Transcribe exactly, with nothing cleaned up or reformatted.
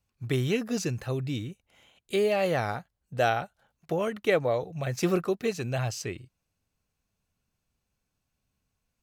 बेयो गोजोनथाव दि ए.आइ.आ दा ब'र्ड गेमआव मानसिफोरखौ फेजेननो हासै।